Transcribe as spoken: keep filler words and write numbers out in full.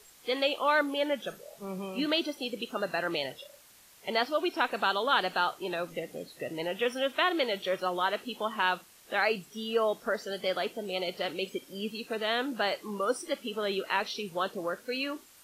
then they are manageable. Mm-hmm. You may just need to become a better manager. And that's what we talk about a lot, about, you know, there's good managers and there's bad managers. A lot of people have their ideal person that they like to manage that makes it easy for them, but most of the people that you actually want to work for you